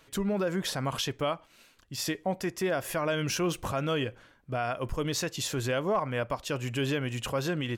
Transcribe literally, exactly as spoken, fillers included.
Tout le monde a vu que ça marchait pas. Il s'est entêté à faire la même chose. Pranoy, bah, au premier set, il se faisait avoir, mais à partir du deuxième et du troisième, il, est,